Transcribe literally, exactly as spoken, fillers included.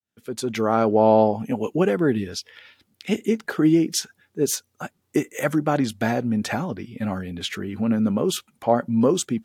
if it's a drywall, you know, whatever it is, it, it creates this, it, everybody's bad mentality in our industry, when in the most part, most people